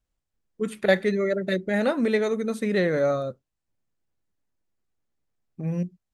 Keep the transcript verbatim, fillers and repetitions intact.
कुछ पैकेज वगैरह टाइप में है ना मिलेगा तो कितना सही रहेगा यार। हम्म,